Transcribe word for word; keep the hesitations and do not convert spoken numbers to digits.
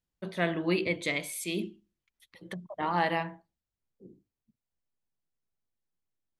tra lui e Jessie. Spettacolare.